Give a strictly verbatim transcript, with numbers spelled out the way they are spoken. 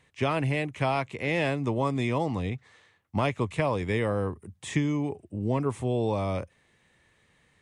John Hancock and the one, the only, Michael Kelly. They are two wonderful uh